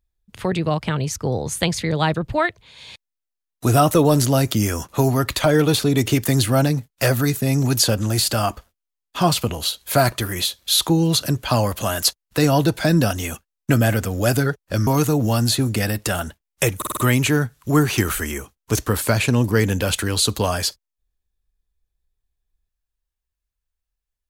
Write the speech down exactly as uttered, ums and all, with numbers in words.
for Duval County Schools. Thanks for your live report. Without the ones like you, who work tirelessly to keep things running, everything would suddenly stop. Hospitals, factories, schools, and power plants, they all depend on you. No matter the weather, and we're the ones who get it done. At Grainger, we're here for you with professional-grade industrial supplies.